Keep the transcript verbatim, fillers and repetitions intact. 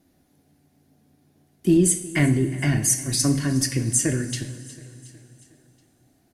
These and the S are sometimes considered to